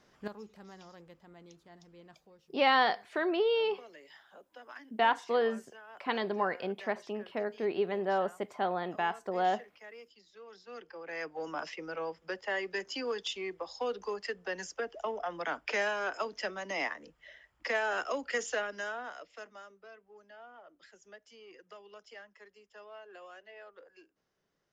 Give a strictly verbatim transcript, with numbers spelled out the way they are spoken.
Yeah, for me, Bastila is kind of the more interesting character, even though Satella and Bastila. كأو كسانا فرمان بربونا بخدمتي دولتي عن كرديتوا لو أنا